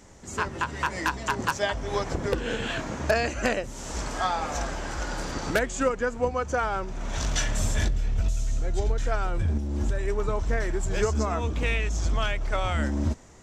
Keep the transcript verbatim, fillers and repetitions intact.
Seventh Street niggas, he knew exactly what to do. uh, Make sure, just one more time. Make one more time. Say it was okay. This is this your car. This is okay. This is my car.